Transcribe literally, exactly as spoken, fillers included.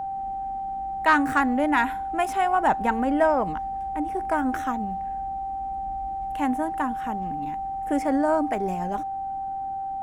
กลางคันด้วยนะไม่ใช่ว่าแบบยังไม่เริ่มอ่ะอันนี้คือกลางคันแคนเซิลกลางคันอย่างเงี้ยคือฉันเริ่มไปแล้วแล้ว